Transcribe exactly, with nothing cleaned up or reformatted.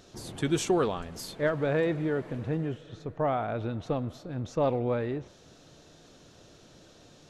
To the shorelines. Air behavior continues to surprise in some in subtle ways.